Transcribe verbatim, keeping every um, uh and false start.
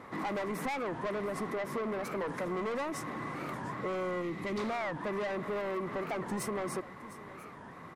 analizado cuál es la situación de las comarcas mineras, eh, con una pérdida de empleo importantísima.